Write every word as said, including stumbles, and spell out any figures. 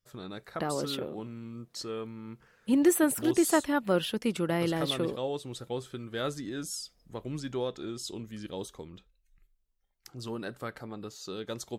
von einer Kapsel und ähm, Hindu સંસ્કૃતિ સાથે આપ વર્ષોથી જોડાયેલા છો. Kann da nicht raus, muss herausfinden, wer sie ist, warum sie dort ist und wie sie rauskommt. So in etwa kann man das äh, ganz grob